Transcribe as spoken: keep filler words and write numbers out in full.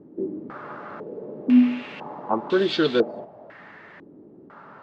I'm pretty sure that